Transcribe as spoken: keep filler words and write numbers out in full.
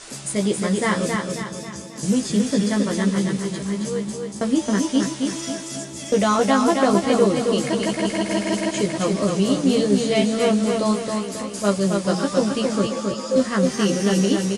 Xe điện bán ra ở bốn mươi chín phần trăm vào năm hai nghìn không trăm hai mươi. David Market từ đó đang bắt đầu thay đổi kỳ thị truyền thống ở Mỹ như General Motors và gần và các công ty khởi tư hàng tỷ đô la Mỹ.